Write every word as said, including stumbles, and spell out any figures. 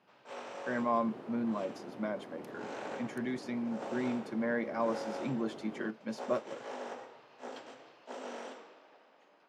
Grandma moonlights as matchmaker, introducing Green to Mary Alice's English teacher, Miss Butler.